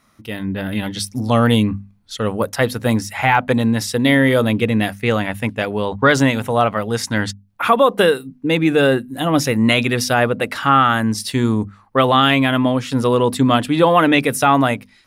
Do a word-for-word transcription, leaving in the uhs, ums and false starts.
And, uh, you know, just learning sort of what types of things happen in this scenario and then getting that feeling, I think that will resonate with a lot of our listeners. How about the maybe the, I don't want to say negative side, but the cons to relying on emotions a little too much? We don't want to make it sound like